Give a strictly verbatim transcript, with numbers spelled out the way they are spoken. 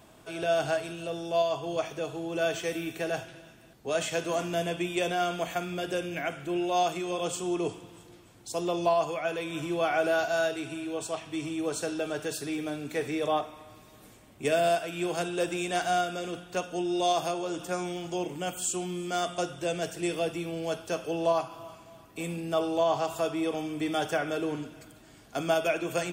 لا إله إلا الله وحده لا شريك له، وأشهد أن نبينا محمدًا عبد الله ورسوله صلى الله عليه وعلى آله وصحبه وسلم تسليمًا كثيرًا. يا أيها الذين آمنوا اتقوا الله ولتنظر نفس ما قدمت لغد واتقوا الله إن الله خبير بما تعملون. أما بعد فإن